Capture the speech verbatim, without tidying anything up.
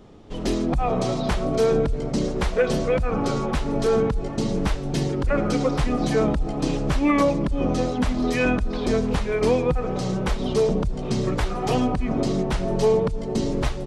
Darte paciencia, tu locura es mi ciencia. Quiero darte un beso, perder contigo mi tiempo.